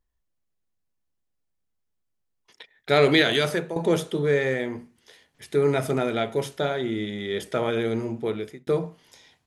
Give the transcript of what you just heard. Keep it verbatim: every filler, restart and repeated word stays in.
Claro, mira, yo hace poco estuve, estuve en una zona de la costa y estaba yo en un pueblecito